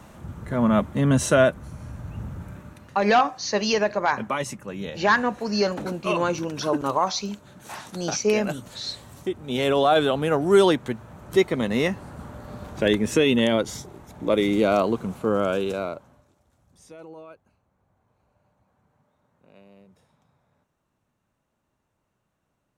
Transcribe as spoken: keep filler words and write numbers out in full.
Coming up, Inmarsat. Allò s'havia d'acabar. Yeah. Ja no podien continuar oh. junts al negoci, ni ser amics. Hitting my head all over. I'm in a really predicament here. So you can see now it's bloody uh, looking for a uh, satellite. And